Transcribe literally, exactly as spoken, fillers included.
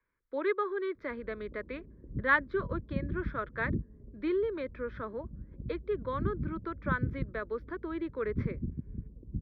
পরিবহনের চাহিদা মেটাতে রাজ্য ও কেন্দ্র সরকার দিল্লি মেট্রো সহ একটি গণদ্রুত ট্রানজিট ব্যবস্থা তৈরি করেছে।